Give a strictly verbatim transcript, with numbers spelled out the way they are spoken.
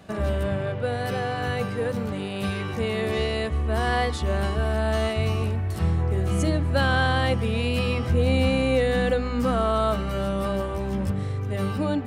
But I couldn't leave here if I tried. 'Cause if I leave here tomorrow, there would